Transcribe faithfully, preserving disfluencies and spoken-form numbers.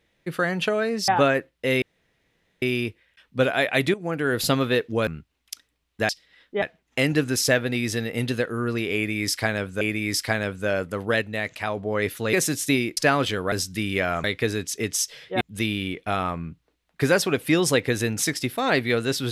franchise, yeah. but a, a but I, I do wonder if some of it was that yeah. end of the seventies and into the early eighties, kind of the eighties, kind of the the redneck cowboy flavor. I guess it's the nostalgia, right? The um, right? Because it's it's yeah. the um because that's what it feels like. Because in sixty-five, you know, this was